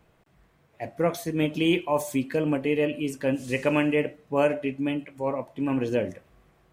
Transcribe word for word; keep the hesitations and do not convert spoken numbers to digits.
Approximately of fecal material is recommended per treatment for optimum result.